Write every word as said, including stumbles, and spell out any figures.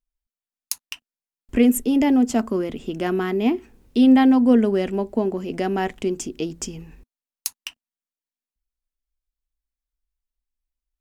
Prince Indah nochako wer higa mane? Indah nogolo wer mokwongo higa mar twenty eighteen.